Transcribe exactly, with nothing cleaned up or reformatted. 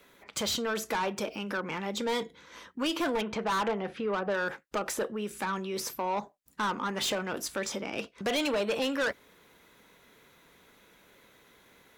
Practitioner's Guide to Anger Management. We can link to that and a few other books that we've found useful um, on the show notes for today. But anyway, the anger